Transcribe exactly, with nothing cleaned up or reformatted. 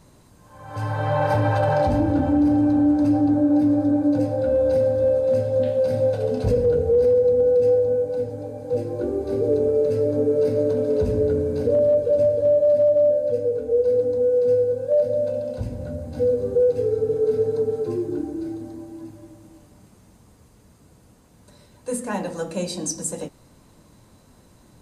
This kind of location-specific